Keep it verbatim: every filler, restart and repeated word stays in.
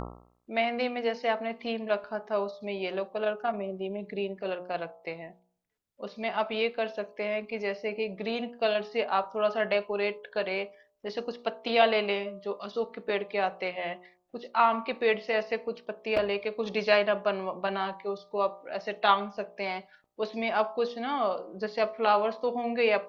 मेहंदी में जैसे आपने थीम रखा था उसमें येलो कलर का, मेहंदी में ग्रीन कलर का रखते हैं। उसमें आप ये कर सकते हैं कि जैसे कि ग्रीन कलर से आप थोड़ा सा डेकोरेट करें। जैसे कुछ पत्तियां ले लें जो अशोक के पेड़ के आते हैं, कुछ आम के पेड़ से ऐसे कुछ पत्तियां लेके कुछ डिजाइन आप बन, बना के उसको आप ऐसे टांग सकते हैं। उसमें आप कुछ ना, जैसे आप फ्लावर्स तो होंगे ही,